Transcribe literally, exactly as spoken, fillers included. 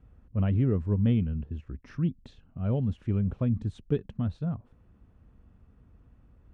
When I hear of Romain and his retreat, I almost feel inclined to spit myself.